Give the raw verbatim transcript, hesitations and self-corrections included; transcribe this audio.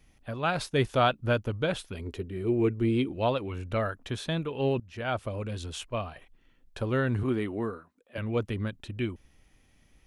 At last they thought that the best thing to do would be, while it was dark, to send old Jaff out as a spy, to learn who they were and what they meant to do.